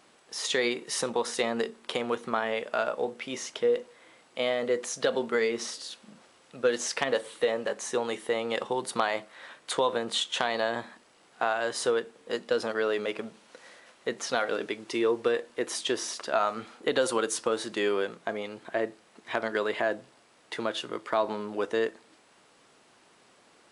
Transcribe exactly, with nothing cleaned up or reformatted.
straight simple stand that came with my uh, old piece kit, and it's double braced, but it's kind of thin. That's the only thing. It holds my twelve inch China, uh, so it, it doesn't really make a it's not really a big deal, but it's just um, it does what it's supposed to do. And I mean, I haven't really had too much of a problem with it.